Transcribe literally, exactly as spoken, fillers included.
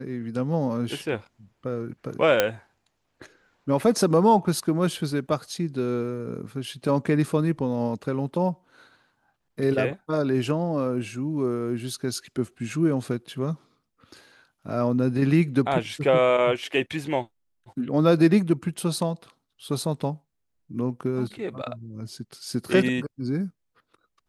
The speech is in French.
évidemment, euh, je Bien suis sûr. pas, pas- Ouais, Mais en fait, ça me manque parce que moi, je faisais partie de. Enfin, j'étais en Californie pendant très longtemps. Et ok. là-bas, les gens euh, jouent euh, jusqu'à ce qu'ils peuvent plus jouer, en fait, tu vois. Ah, on a des ligues de plus Ah, de soixante. jusqu'à jusqu'à épuisement. On a des ligues de plus de soixante, soixante ans. Donc, euh, c'est Ok, bah. c'est- c'est très, très Et organisé.